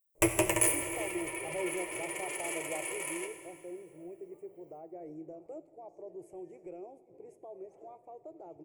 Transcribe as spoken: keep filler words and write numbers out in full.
Principalmente a região da Chapada de Apodi, temos muita dificuldade ainda, tanto com a produção de grãos, principalmente com a falta d'água.